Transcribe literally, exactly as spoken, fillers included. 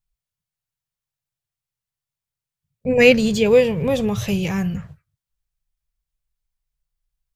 没理解为什么为什么黑暗呢？